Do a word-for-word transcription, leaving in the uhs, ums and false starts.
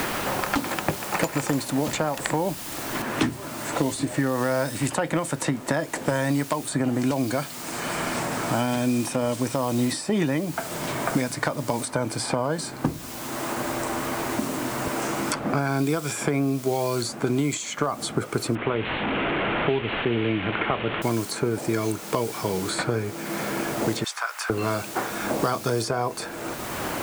A couple of things to watch out for. Of course, if you're uh, if you've taken off a teak deck, then your bolts are going to be longer. And uh, with our new sealing, we had to cut the bolts down to size. And the other thing was the new struts we've put in place for the sealing had covered one or two of the old bolt holes, so we just had to uh, route those out